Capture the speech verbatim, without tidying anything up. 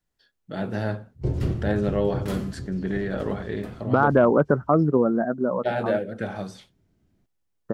بعدها كنت عايز اروح بقى من اسكندريه، اروح ايه، اروح بقى بعد اوقات الحظر ولا قبل اوقات بعد الحظر؟ اوقات الحظر.